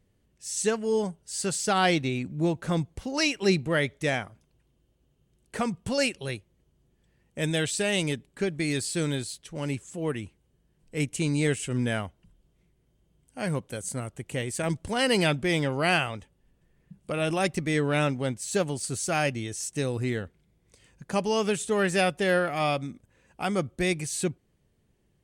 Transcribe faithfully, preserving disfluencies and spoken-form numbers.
civil society will completely break down. Completely. And they're saying it could be as soon as twenty forty, eighteen years from now. I hope that's not the case. I'm planning on being around, but I'd like to be around when civil society is still here. A couple other stories out there. Um, I'm a big supporter